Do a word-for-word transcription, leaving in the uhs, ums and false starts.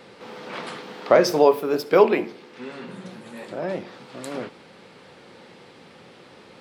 Praise the Lord for this building. Mm. Hey.